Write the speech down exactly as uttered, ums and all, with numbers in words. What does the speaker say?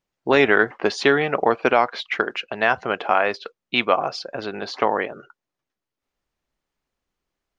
Later, the Syrian Orthodox Church anathematized Ibas as a Nestorian.